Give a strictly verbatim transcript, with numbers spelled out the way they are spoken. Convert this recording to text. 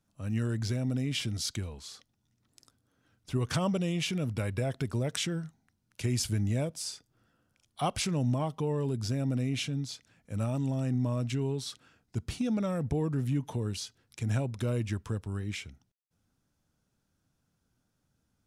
on your examination skills. Through a combination of didactic lecture, case vignettes, optional mock oral examinations, and online modules, the P M and R Board Review course can help guide your preparation.